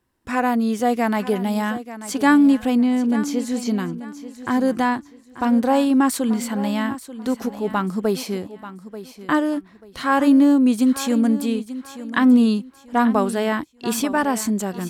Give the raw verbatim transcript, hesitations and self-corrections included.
भारानि जायगा नागिरनाया सिगांनिफ्रायनो मोनसे जुजिनां आरो दा बांद्राय मासुलनि साननाया दुखुखौ बांहोबायसो। आरो थारैनो मिजिंथियोमोन दि आंनि रांबावजाया एसे बारासिन जागोन।